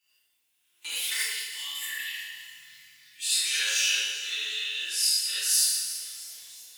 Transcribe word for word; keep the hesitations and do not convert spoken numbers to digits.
Your suggestion is this.